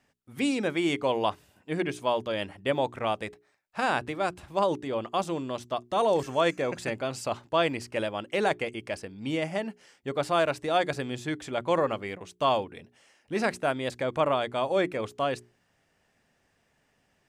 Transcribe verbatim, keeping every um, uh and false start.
Viime viikolla Yhdysvaltojen demokraatit häätivät valtion asunnosta talousvaikeuksien kanssa painiskelevan eläkeikäisen miehen, joka sairasti aikaisemmin syksyllä koronavirustaudin. Lisäksi tämä mies käy paraikaa oikeustaistelua.